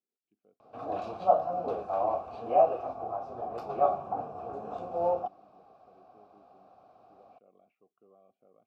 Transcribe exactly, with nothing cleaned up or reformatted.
Vásárlások, válaszolvásárlások